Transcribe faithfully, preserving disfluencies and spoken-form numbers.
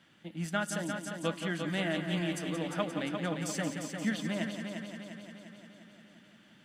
He's not saying, look, here's a man, he needs a little help, maybe. No, he's saying, here's a man.